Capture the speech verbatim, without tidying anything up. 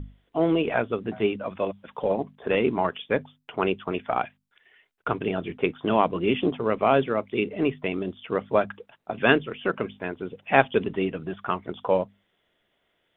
only as of the date of the live call, today, March sixth, twenty twenty-five. The company undertakes no obligation to revise or update any statements to reflect events or circumstances after the date of this conference call